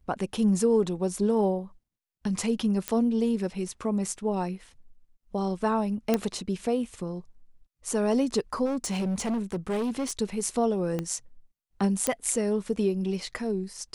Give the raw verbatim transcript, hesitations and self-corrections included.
but the king's order was law, and taking a fond leave of his promised wife, while vowing ever to be faithful, Sir Eliduc called to him ten of the bravest of his followers, and set sail for the English coast.